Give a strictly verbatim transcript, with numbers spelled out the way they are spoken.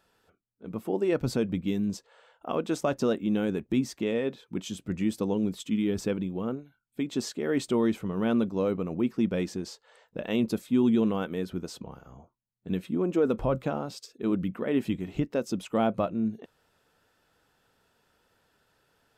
Before the episode begins, I would just like to let you know that Be Scared, which is produced along with Studio seventy-one, features scary stories from around the globe on a weekly basis that aim to fuel your nightmares with a smile. And if you enjoy the podcast, it would be great if you could hit that subscribe button.